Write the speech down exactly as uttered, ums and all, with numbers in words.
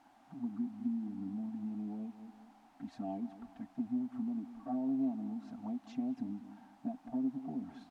have a good view in the morning anyway. Besides, protecting him from any prowling animals that might chance in that part of the forest.